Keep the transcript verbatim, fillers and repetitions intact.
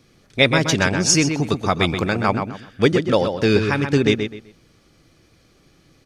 Ngày mai trời nắng, riêng khu vực Hòa Bình có nắng nóng với nhiệt độ từ hai mươi tư đến